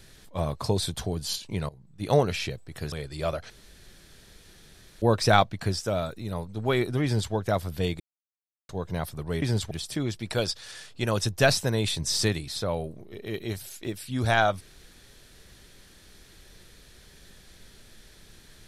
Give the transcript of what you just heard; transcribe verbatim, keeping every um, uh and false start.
uh, closer towards, you know, the ownership, because way or the other works out, because uh, you know, the way the reason it's worked out for Vegas, it's working out for the Raiders too, is because, you know, it's a destination city. So if if you have